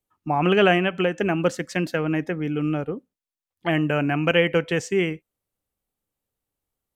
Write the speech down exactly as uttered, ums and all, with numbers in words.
మామూలుగా లైనప్‌లో అయితే number six and seven అయితే వీళ్ళున్నారు. అండ్ నంబర్ ఎయిట్ వచ్చేసి